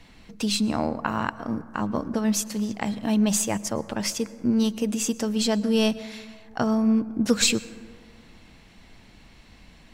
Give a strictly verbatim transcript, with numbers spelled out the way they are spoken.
týždňov a, alebo dovolím si tvrdiť aj, aj mesiacov. Proste niekedy si to vyžaduje um, dlhšiu